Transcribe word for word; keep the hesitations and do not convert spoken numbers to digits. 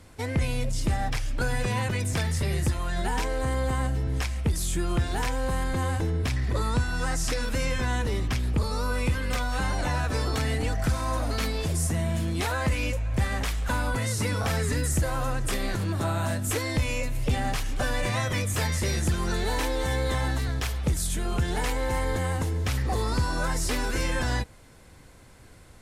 I need ya, but every touch is ooh la la la. It's true, la la la. Ooh, I should be running. Ooh, you know I love it when you call me señorita. I wish it wasn't so damn hard to leave ya, but every touch is ooh la la la. It's true, la la la. Ooh, I should be running.